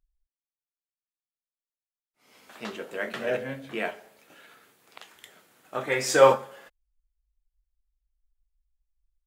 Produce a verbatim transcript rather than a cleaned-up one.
hinge up there. I can edit. Hinge? Yeah. Okay, so